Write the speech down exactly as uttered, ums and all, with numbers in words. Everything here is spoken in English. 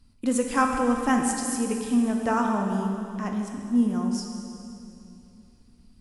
It is a capital offense to see the king of Dahomey at his meals.